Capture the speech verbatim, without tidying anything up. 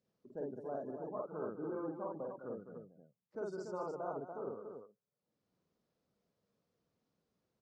You take the flat and you think, what curve? Do we already talk about curve? Because it's not about a curve.